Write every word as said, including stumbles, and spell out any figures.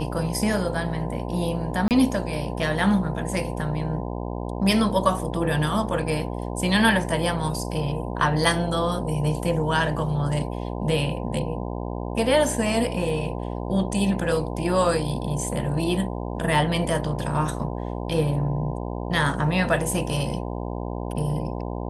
coincido totalmente. Y también esto que, que hablamos me parece que es también viendo un poco a futuro, ¿no? Porque si no, no lo estaríamos eh, hablando desde este lugar como de, de, de querer ser eh, útil, productivo y, y servir realmente a tu trabajo. Eh, nada, a mí me parece que, que